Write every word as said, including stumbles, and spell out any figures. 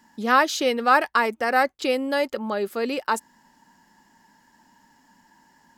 ह्या शेनवार आयतारा चेन्नयंत मैफली आस